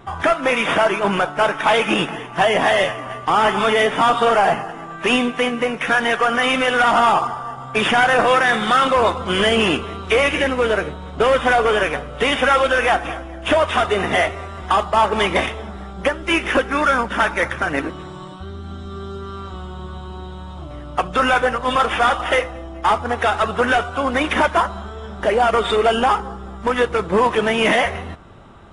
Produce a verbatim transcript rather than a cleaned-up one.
कब मेरी सारी उम्मत तर खाएगी? है है आज मुझे एहसास हो रहा है, तीन तीन दिन खाने को नहीं मिल रहा, इशारे हो रहे हैं मांगो, नहीं। एक दिन गुजर गया, दूसरा गुजर गया, तीसरा गुजर गया, चौथा दिन है। आप बाग में गए, गंदी खजूरें उठा के खाने लगे। अब्दुल्ला बिन उमर साथ थे, आपने कहा अब्दुल्ला तू नहीं खाता? कहा या रसूल अल्लाह मुझे तो भूख नहीं है।